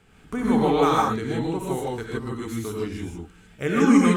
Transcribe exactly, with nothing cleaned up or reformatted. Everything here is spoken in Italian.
primo collante molto forte è proprio Cristo Gesù, e lui non